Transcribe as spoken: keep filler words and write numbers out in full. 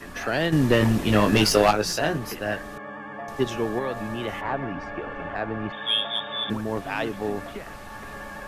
trend, then you know it makes a lot of sense that digital world you need to have these skills, and having these more valuable